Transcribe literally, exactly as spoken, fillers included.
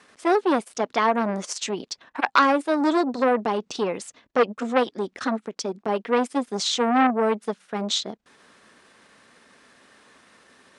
Sylvia stepped out on the street, her eyes a little blurred by tears, but greatly comforted by Grace's assuring words of friendship.